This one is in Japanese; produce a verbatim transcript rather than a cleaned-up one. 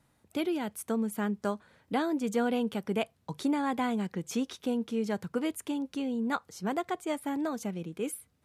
照屋勉さんとラウンジ常連客で沖縄大学地域研究所特別研究員の島田克也さんのおしゃべりです。